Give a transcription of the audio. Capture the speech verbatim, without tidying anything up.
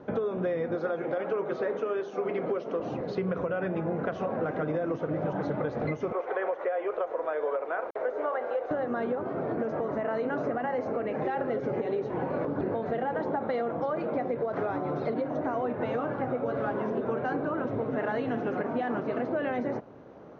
Donde desde el Ayuntamiento lo que se ha hecho es subir impuestos sin mejorar en ningún caso la calidad de los servicios que se presten. Nosotros creemos que hay otra forma de gobernar. El próximo veintiocho de mayo los ponferradinos se van a desconectar del socialismo. Ponferrada está peor hoy que hace cuatro años. El Viejo está hoy peor que hace cuatro años y por tanto los ponferradinos, los bercianos y el resto de leoneses